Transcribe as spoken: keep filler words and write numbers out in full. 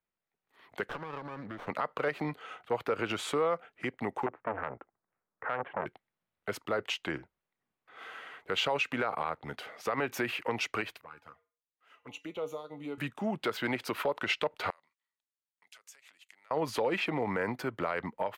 Der Kameramann will schon abbrechen, doch der Regisseur hebt nur kurz die Hand. Kein Schnitt. Es bleibt still. Der Schauspieler atmet, sammelt sich und spricht weiter. Und später sagen wir, wie gut, dass wir nicht sofort gestoppt haben. Und tatsächlich, genau solche Momente bleiben oft